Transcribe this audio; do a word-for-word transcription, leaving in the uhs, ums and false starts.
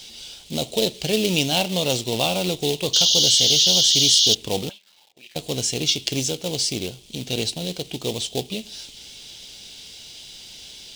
na koje preliminarno razgovarali околу тоа како да се решава сирискиот проблем или како да се реши кризата во Сирија. Интересно е дека тука во Скопје